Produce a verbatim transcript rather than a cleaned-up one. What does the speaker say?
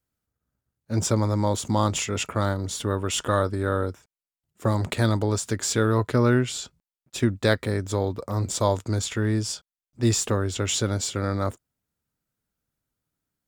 and some of the most monstrous crimes to ever scar the earth, from cannibalistic serial killers to decades-old unsolved mysteries. These stories are sinister enough